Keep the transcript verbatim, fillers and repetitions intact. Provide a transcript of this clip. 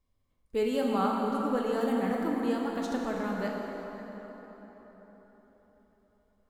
பெரியம்மா முதுகு வலியால நடக்க முடியாம கஷ்டப்படுறாங்க.